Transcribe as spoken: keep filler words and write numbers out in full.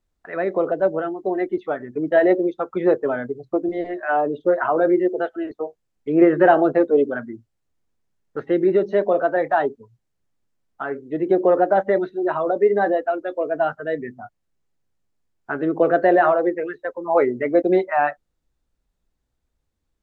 আরে ভাই, কলকাতা ঘোরার মতো অনেক কিছু আছে, তুমি চাইলে তুমি সবকিছু দেখতে পারো। বিশেষ করে তুমি আহ, নিশ্চয়ই হাওড়া ব্রিজের কথা শুনেছো, ইংরেজদের আমল থেকে তৈরি করা ব্রিজ। তো সেই ব্রিজ হচ্ছে কলকাতার একটা আইকন। আর যদি কেউ কলকাতা আসে এবং সে যদি হাওড়া ব্রিজ না যায়, তাহলে তার কলকাতা আসাটাই বেকার। আর তুমি কলকাতা এলে হাওড়া ব্রিজ দেখলে সেটা কোনো হয় দেখবে তুমি।